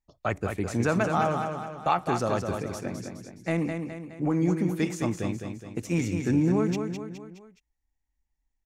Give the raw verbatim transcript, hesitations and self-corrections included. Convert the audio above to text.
like the fixings. I've met a lot of doctors that like to fix things. And, and when you can fix something, it's easy. The newer